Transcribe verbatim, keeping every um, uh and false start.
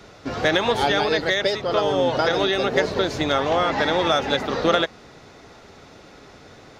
Tenemos ya un ejército, tenemos ya un ejército en Sinaloa, tenemos la, la estructura